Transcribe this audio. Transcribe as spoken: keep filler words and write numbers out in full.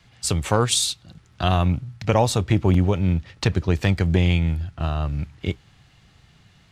some firsts, um, but also people you wouldn't typically think of being um,